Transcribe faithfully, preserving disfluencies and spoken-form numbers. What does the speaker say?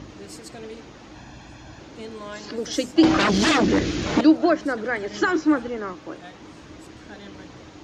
This is gonna be in line. Слушай, ты козел, любовь на грани, сам смотри нахуй.